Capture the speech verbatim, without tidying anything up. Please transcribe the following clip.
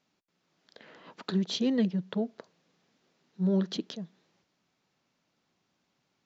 включи на ютуб мультики